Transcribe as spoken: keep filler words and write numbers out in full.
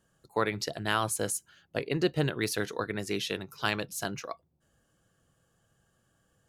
according to analysis by independent research organization Climate Central.